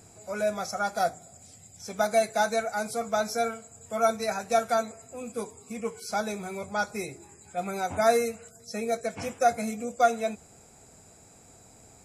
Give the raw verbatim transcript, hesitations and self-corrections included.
oleh masyarakat. Sebagai kader Ansor Banser, orang diajarkan untuk hidup saling menghormati dan menghargai sehingga tercipta kehidupan yang